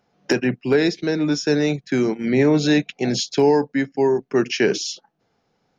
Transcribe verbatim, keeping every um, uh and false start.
The replacement listening to music in store before purchase.